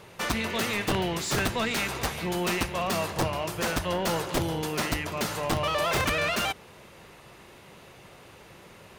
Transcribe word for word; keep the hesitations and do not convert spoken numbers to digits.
Timoi nu se noi doi ma babe no doi ma babe